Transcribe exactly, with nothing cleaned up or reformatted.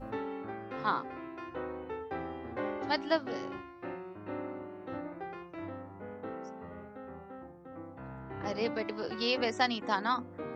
हाँ, मतलब अरे बट ये वैसा नहीं था ना।